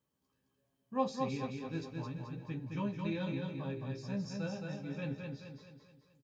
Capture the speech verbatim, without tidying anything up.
Rossi up to this point had been jointly owned by Vicenza and Juventus.